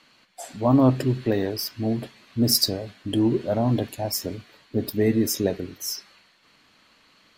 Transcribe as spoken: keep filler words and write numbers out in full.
One or two players moved Mister Do around a castle with various levels.